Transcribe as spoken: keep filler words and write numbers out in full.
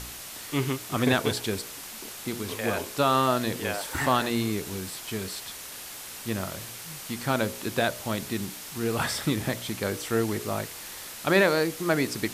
Mm-hmm. I mean, that was just, it was yeah. well done, it yeah. was funny, it was just, you know, you kind of, at that point, didn't realise you'd actually go through with, like, I mean, it, maybe it's a bit